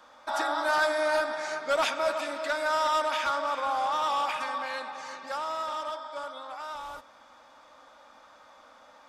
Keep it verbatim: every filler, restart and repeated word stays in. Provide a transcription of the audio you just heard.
النعيم برحمتك يا أرحم الراحمين يا رب العالمين.